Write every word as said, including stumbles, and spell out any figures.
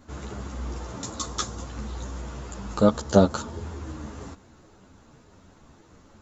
как так